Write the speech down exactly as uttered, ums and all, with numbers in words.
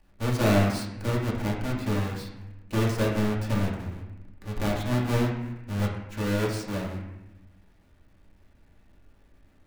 Those eyes, filled with happy tears, gazed at me timidly, compassionately, and with joyous love.